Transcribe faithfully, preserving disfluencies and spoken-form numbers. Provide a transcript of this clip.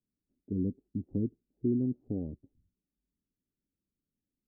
der letzten Volkszählung fort.